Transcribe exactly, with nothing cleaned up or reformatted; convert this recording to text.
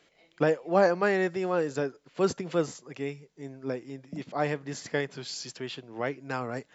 Like why am I anything one is that first thing first, okay? In like in if I have this kind of situation right now, right?